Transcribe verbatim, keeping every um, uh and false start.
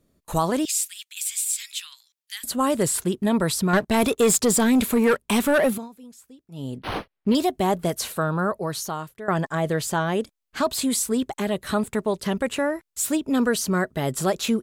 Quality sleep is essential. That's why the Sleep Number Smart Bed is designed for your ever-evolving sleep needs. Need a bed that's firmer or softer on either side? Helps you sleep at a comfortable temperature? Sleep Number Smart Beds let you